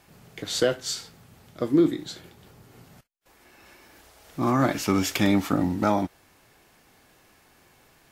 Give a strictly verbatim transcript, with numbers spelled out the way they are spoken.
cassettes of movies. Alright, so this came from Bellum.